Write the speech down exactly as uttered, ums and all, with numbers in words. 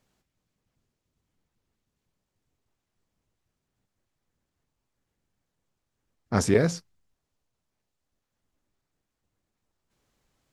Así es.